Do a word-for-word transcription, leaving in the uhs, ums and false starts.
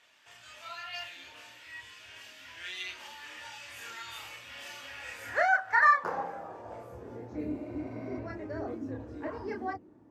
Who want to go? I think you have one.